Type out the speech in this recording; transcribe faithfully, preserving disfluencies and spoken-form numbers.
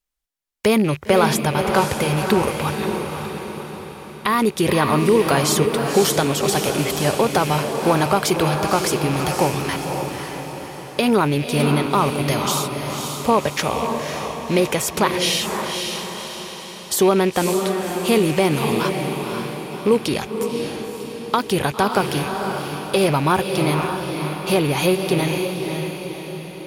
Pennut pelastavat kapteeni Turbon. Äänikirjan on julkaissut kustannusosakeyhtiö Otava vuonna kaksituhattakaksikymmentäkolme. Englanninkielinen alkuteos Paw Patrol, Make a Splash. Suomentanut Heli Venhola. Lukijat Akira Takaki, Eeva Markkinen, Helja Heikkinen,